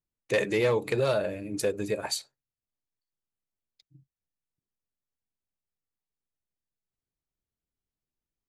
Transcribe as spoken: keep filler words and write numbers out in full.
تأدية وكده، انت أديتي أحسن.